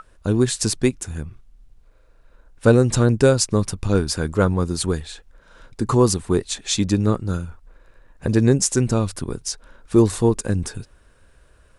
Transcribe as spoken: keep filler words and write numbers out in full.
I wished to speak to him. Valentine durst not oppose her grandmother's wish, the cause of which she did not know, and an instant afterwards Villefort entered.